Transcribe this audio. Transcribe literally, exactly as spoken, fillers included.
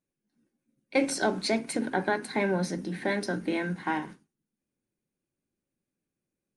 Its objective at that time was the defense of the empire.